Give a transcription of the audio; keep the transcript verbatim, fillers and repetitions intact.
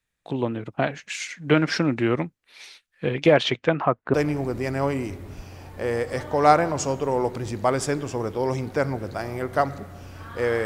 kullanıyorum. Ha, dönüp şunu diyorum. E, gerçekten hakkı. Técnico que tiene hoy eh, Escolares, nosotros los principales centros, sobre todo los internos que están en el campo, eh,